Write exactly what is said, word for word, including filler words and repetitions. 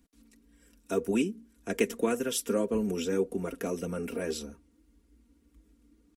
Avui, aquest quadre es troba al Museu Comarcal de Manresa.